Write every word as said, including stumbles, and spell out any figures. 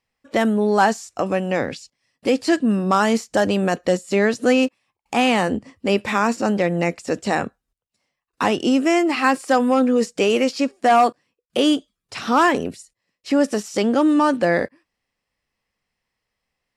them less of a nurse. They took my study method seriously and they passed on their next attempt. I even had someone who stated she failed eight times. She was a single mother